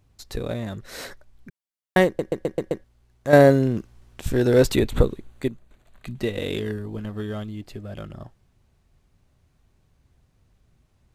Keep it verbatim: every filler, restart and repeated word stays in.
It's two A M And for the rest of you, it's probably good, good day, or whenever you're on YouTube, I don't know.